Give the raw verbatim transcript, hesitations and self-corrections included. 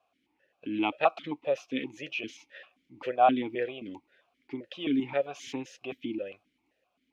La patro poste edziĝis kun alia virino, kun kiu li havas ses gefilojn.